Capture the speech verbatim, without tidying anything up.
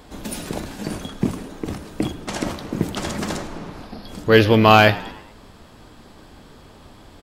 Where's Wamai?